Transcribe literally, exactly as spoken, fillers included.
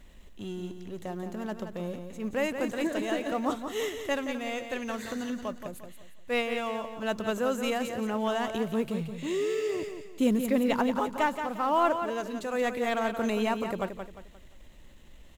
Y literalmente me la topé. Siempre cuento la historia de cómo terminé, terminamos estando en el podcast. Pero me la topé hace dos días en una boda y fue que tienes que venir a mi podcast, por favor. Desde hace un chorro ya quería grabar con ella porque